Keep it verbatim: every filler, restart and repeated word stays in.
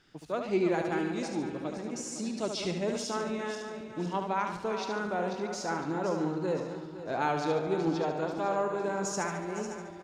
افتاد حیرت انگیز بود، به خاطر اینکه سی تا چهل ثانیه اونها وقت داشتن برای یک صحنه رو مورد ارزیابی مجدد قرار بدن. صحنه